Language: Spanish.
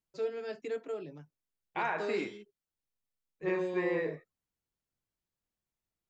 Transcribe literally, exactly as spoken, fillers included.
Resuélveme al tiro el problema. Yo Ah, sí. estoy, yo, Este,